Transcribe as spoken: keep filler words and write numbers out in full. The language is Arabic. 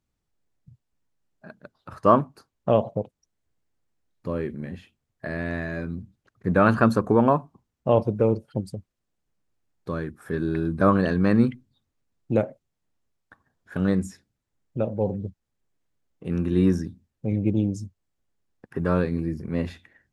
اخترت. اه اخترت. طيب ماشي. آم، في الدوريات الخمسة الكبرى. اه في الدوري الخمسة. طيب في الدوري الألماني. لا. فرنسي. لا برضه. إنجليزي. انجليزي. في الدوري الإنجليزي ماشي.